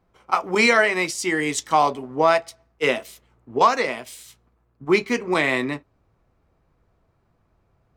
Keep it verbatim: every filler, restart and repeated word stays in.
Uh, we are in a series called What If? What if we could win